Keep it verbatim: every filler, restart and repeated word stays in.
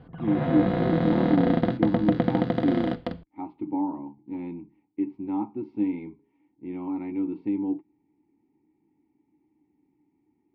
government has to, has to borrow, and it's not the same, you know, and I know the same old